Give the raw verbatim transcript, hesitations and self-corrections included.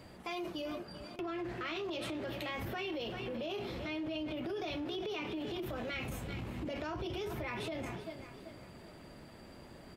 Thank you. Everyone, I am Yashant of class five A. Today I am going to do the M T P activity for maths. The topic is fractions.